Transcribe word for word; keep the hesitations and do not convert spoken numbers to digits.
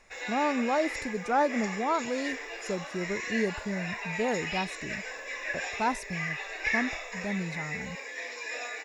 "Long life to the Dragon of Wantley," said Hubert, reappearing very dusty, but clasping a plump demijohn.